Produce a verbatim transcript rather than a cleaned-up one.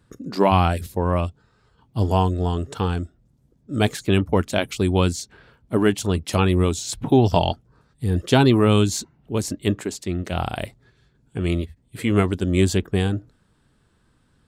dry for a, a long, long time. Mexican Imports actually was originally Johnny Rose's pool hall. And Johnny Rose was an interesting guy. I mean, if you remember The Music Man,